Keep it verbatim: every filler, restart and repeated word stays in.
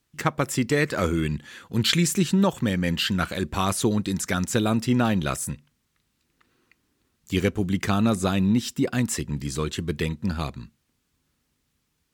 Kapazität erhöhen und schließlich noch mehr Menschen nach El Paso und ins ganze Land hineinlassen. Die Republikaner seien nicht die einzigen, die solche Bedenken haben.